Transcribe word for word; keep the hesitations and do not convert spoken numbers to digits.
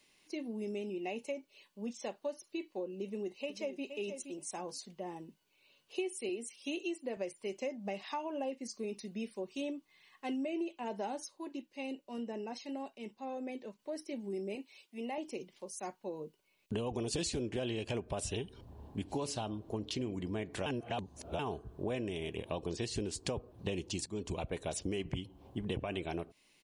Women United, which supports people living with H I V AIDS in South Sudan. He says he is devastated by how life is going to be for him and many others who depend on the National Empowerment of Positive Women United for support. The organization really helped us eh? because I'm continuing with my trend. Now, when uh, the organization stops, then it is going to affect us maybe if the funding cannot.